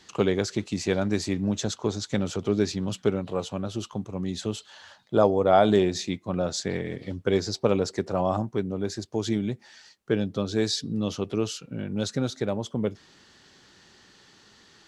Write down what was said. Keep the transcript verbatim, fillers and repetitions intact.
colegas que quisieran decir muchas cosas que nosotros decimos, pero en razón a sus compromisos laborales y con las eh, empresas para las que trabajan, pues no les es posible. Pero entonces nosotros, eh, no es que nos queramos convertir